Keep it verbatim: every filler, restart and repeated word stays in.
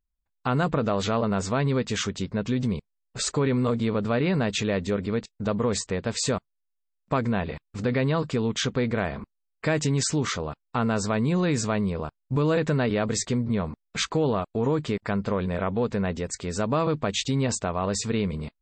Она продолжала названивать и шутить над людьми. Вскоре многие во дворе начали отдергивать: «Да брось ты это все. Погнали, в догонялки лучше поиграем». Катя не слушала. Она звонила и звонила. Было это ноябрьским днем. Школа, уроки, контрольные работы на детские забавы, почти не оставалось времени.